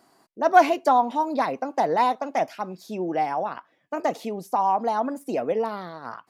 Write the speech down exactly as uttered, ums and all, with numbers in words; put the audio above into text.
แล้วไปให้จองห้องใหญ่ตั้งแต่แรกตั้งแต่ทำคิวแล้วอ่ะตั้งแต่คิวซ้อมแล้วมันเสียเวลา